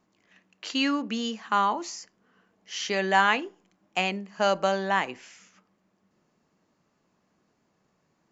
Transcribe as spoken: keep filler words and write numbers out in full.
Q B House Shirlie and Herbalife